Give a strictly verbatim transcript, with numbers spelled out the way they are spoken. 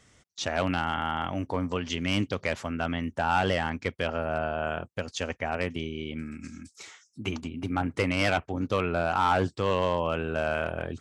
c'è una, un coinvolgimento che è fondamentale anche per, per cercare di, di, di, di mantenere appunto il, alto il, il